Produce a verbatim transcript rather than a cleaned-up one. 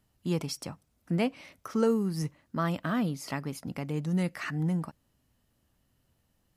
이해되시죠? 근데 close my eyes 라고 했으니까 내 눈을 감는 것.